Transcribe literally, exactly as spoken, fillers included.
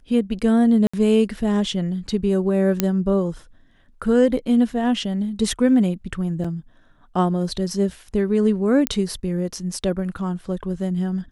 He had begun in a vague fashion to be aware of them both, could, in a fashion, discriminate between them, almost as if there really were two spirits in stubborn conflict within him.